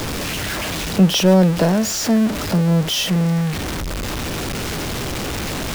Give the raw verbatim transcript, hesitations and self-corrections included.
Джо Дассен лучшее.